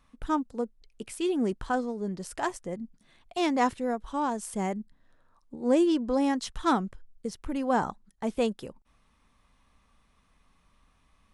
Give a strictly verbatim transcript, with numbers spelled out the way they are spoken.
Pump looked exceedingly puzzled and disgusted, and after a pause said, "Lady Blanche Pump is pretty well, I thank you."